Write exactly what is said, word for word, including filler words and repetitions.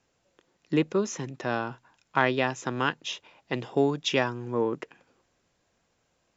Lippo Centre Arya Samaj and Hoe Chiang Road